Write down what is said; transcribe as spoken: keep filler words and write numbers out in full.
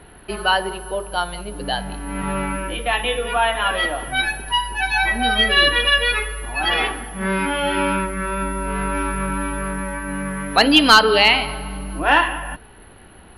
बाद रिपोर्ट कामिल बता दी नहीं डांडी डूबा ना आवे जो पंजी मारू है वाह